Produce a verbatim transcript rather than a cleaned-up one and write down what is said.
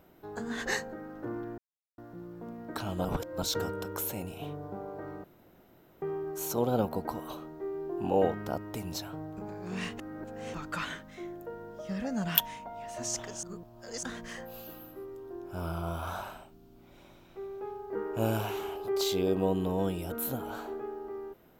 構わなしかったくせに。空のここもう立ってんじゃん。バカ、やるなら優しく。ああ、ああ、注文の多いやつだ。